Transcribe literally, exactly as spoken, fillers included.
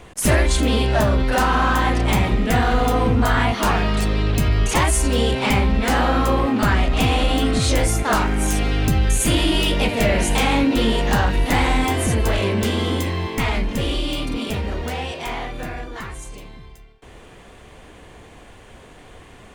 Search me, O God, and know my heart. Test me and know my anxious thoughts. See if there's any offensive way in me, and lead me in the way everlasting.